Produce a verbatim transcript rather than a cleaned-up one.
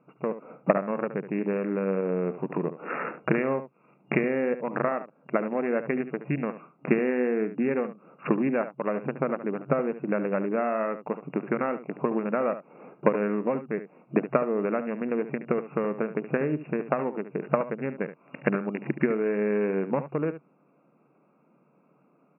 para no repetir el eh, futuro. Creo que honrar la memoria de aquellos vecinos que dieron su vida por la defensa de las libertades y la legalidad constitucional que fue vulnerada por el golpe de Estado del año mil novecientos treinta y seis es algo que estaba pendiente en el municipio de Móstoles